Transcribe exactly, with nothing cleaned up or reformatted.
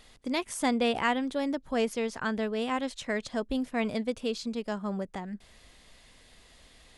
The next Sunday, Adam joined the Poyzers on their way out of church, hoping for an invitation to go home with them.